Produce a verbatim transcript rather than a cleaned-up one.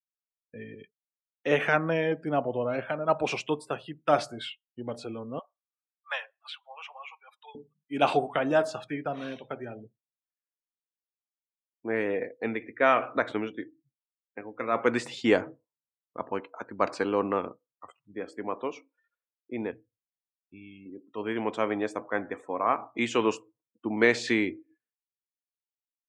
Ε, έχανε, την από τώρα, έχανε ένα ποσοστό της ταχύτητάς της η Μπαρτσελώνα. Ναι, θα συμφωνήσω μαζί ότι αυτό, η ραχοκοκαλιά της αυτή ήταν το κάτι άλλο. Ε, ενδεικτικά, εντάξει, νομίζω ότι έχω κρατάω πέντε στοιχεία από, από την Μπαρτσελώνα αυτού του διαστήματος. Είναι η, το δίδυμο Τσάβι Ινιέστα που κάνει διαφορά, η είσοδος του Μέση